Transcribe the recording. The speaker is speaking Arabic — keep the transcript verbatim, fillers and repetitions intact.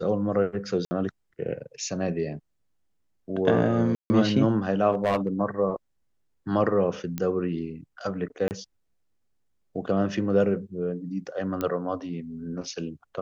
اول مره يكسب الزمالك آه، السنه دي يعني. آه وبما ماشي. انهم هيلعبوا بعض مره مره في الدوري قبل الكاس، وكمان في مدرب جديد ايمن الرمادي من الناس اللي